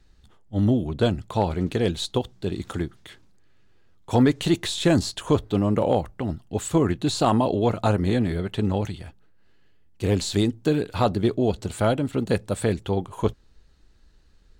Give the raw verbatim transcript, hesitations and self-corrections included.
och modern Karin Grälsdotter i Kluk. Kom i krigstjänst sjuttonhundraarton och följde samma år armén över till Norge. Grälsvinter hade vid återfärden från detta fälttåg